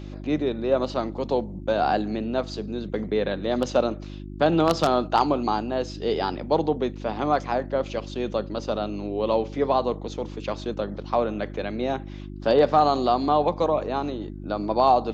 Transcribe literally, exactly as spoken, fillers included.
كتير اللي هي مثلا كتب علم النفس بنسبة كبيرة، اللي هي مثلا فن مثلا التعامل مع الناس، إيه يعني برضه بتفهمك حاجات كده في شخصيتك مثلا، ولو في بعض الكسور في شخصيتك بتحاول انك ترميها. فهي فعلا لما بقرأ، يعني لما بقعد